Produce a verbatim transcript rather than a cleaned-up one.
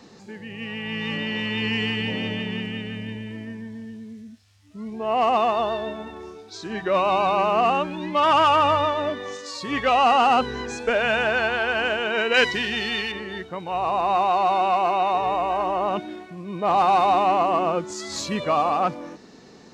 Cigat, cigat, speletic man, mat, cigat,